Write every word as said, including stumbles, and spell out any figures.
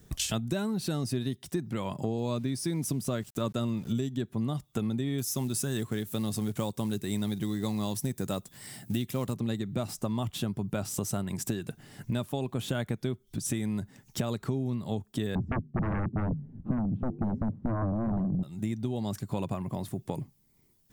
Ja, den känns ju riktigt bra. Och det är ju synd som sagt att den ligger på natten. Men det är ju som du säger, Sheriffen, och som vi pratade om lite innan vi drog igång avsnittet, att det är ju klart att de lägger bästa matchen på bästa sändningstid. När folk har käkat upp sin kalkon och eh, det är då man ska kolla på amerikansk fotboll.